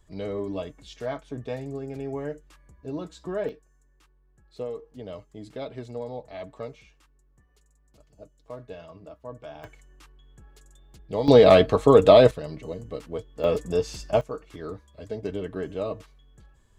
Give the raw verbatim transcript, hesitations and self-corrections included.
No like straps are dangling anywhere. It looks great. So, you know, he's got his normal ab crunch. Not that far down, that far back. Normally I prefer a diaphragm joint, but with uh, this effort here, I think they did a great job.